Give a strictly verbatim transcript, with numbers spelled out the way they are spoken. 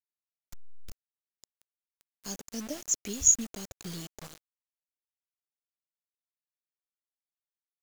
Отгадать песни под клипом.